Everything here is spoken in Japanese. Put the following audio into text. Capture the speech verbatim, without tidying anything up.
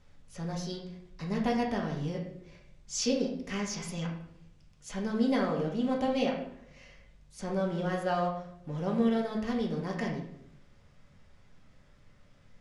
その日あなた方は言う、主に感謝せよ。その皆を呼び求めよ。その御業をもろもろの民の中に。